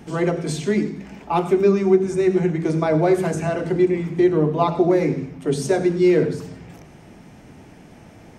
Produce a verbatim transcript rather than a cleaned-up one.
right up the street. I'm familiar with this neighborhood because my wife has had a community theater a block away for seven years.